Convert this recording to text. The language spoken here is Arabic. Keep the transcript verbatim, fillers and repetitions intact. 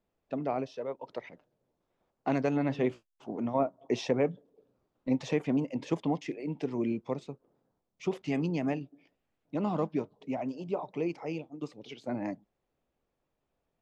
معتمده على الشباب اكتر حاجه. انا ده اللي انا شايفه، ان هو الشباب. انت شايف يمين، انت شفت ماتش الانتر والبارسا، شفت يمين يامال، يا نهار ابيض، يعني ايه دي عقليه عيل عنده سبعتاشر سنه يعني.